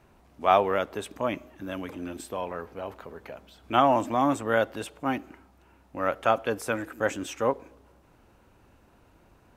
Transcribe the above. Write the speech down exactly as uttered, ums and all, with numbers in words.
while we're at this point, and then we can install our valve cover caps. Now, as long as we're at this point, we're at top dead center compression stroke.